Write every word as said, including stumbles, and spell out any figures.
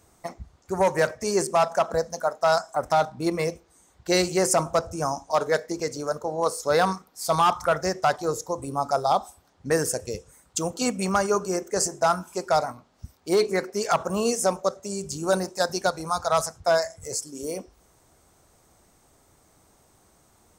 कि वो व्यक्ति इस बात का प्रयत्न करता अर्थात बीमित कि ये संपत्तियाँ और व्यक्ति के जीवन को वो स्वयं समाप्त कर दे ताकि उसको बीमा का लाभ मिल सके। चूँकि बीमा योग्य हित के सिद्धांत के कारण एक व्यक्ति अपनी संपत्ति, जीवन इत्यादि का बीमा करा सकता है, इसलिए